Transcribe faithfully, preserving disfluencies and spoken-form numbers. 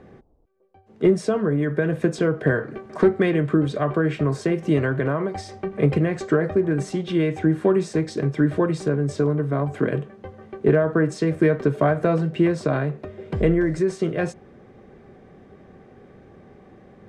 In summary, your benefits are apparent. ClickMate improves operational safety and ergonomics and connects directly to the C G A three forty-six and three forty-seven cylinder valve thread. It operates safely up to five thousand P S I, and your existing S